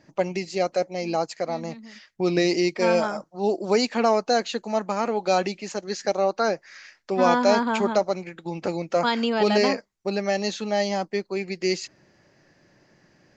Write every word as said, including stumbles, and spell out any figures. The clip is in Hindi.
पंडित जी आता है अपना इलाज हम्म कराने। हम्म हम्म। बोले एक हाँ हाँ अ, वो वही खड़ा होता है अक्षय कुमार बाहर, वो गाड़ी की सर्विस कर रहा होता है। तो वो हाँ आता है हाँ हाँ छोटा हाँ। पंडित घूमता घूमता। पानी वाला बोले ना। बोले मैंने सुना है यहाँ पे कोई विदेश